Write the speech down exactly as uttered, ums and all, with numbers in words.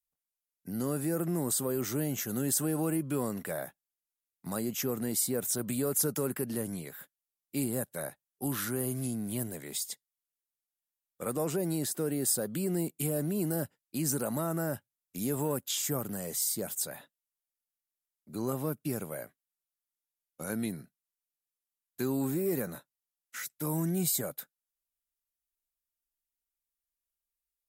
Но верну свою женщину и своего ребенка. Мое черное сердце бьется только для них. И это уже не ненависть. Продолжение истории Сабины и Амина из романа «Его черное сердце». Глава первая. Амин. Ты уверен, что унесет?